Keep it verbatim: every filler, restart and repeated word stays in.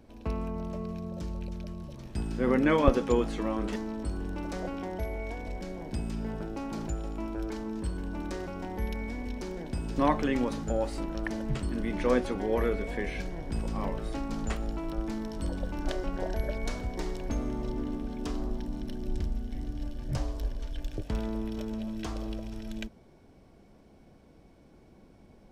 There were no other boats around. Snorkeling was awesome, and we enjoyed the water and the fish for hours.